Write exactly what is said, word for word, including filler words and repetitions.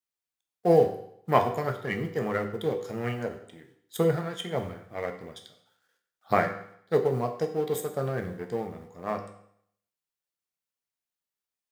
を、まあ、他の人に見てもらうことが可能になるっていう、そういう話が上がってました。はい。だからこれ全く音沙汰ないのでどうなのかなと。